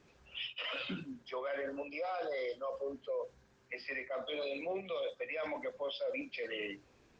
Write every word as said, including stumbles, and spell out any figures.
giocare il mondiale, non ha potuto essere campione del mondo, speriamo che possa vincere